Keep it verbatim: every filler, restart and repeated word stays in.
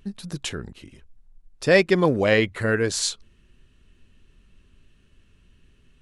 to the turnkey. "Take him away, Curtis."